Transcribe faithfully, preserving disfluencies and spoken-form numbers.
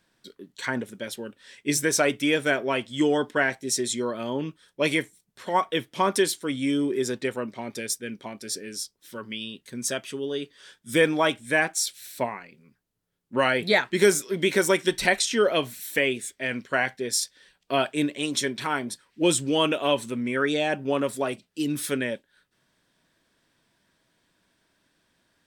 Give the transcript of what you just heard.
kind of the best word, is this idea that, like, your practice is your own. Like, if if Pontus for you is a different Pontus than Pontus is for me conceptually, then, like, that's fine, right? Yeah. Because, because like, the texture of faith and practice uh, in ancient times was one of the myriad, one of, like, infinite